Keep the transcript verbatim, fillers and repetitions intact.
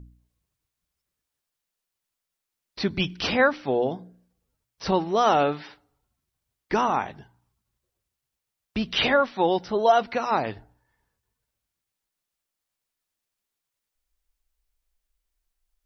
to be careful to love God. Be careful to love God.